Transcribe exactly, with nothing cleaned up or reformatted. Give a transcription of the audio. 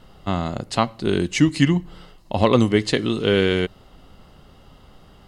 har tabt øh, tyve kilo og holder nu vægttabet. Øh,